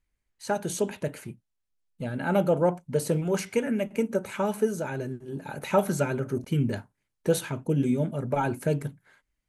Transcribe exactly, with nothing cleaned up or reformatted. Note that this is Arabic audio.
ساعة الصبح تكفي. يعني انا جربت، بس المشكلة انك انت تحافظ على ال... تحافظ على الروتين ده. تصحى كل يوم أربعة الفجر،